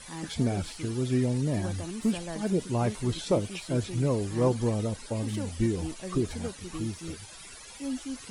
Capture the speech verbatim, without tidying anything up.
His master was a young man whose private life was such as no well-brought-up automobile could have improved.